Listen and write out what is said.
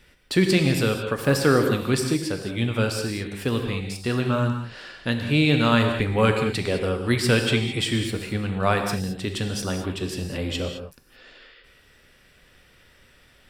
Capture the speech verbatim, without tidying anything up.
Tuting is a professor of linguistics at the University of the Philippines, Diliman, and he and I have been working together researching issues of human rights in indigenous languages in Asia.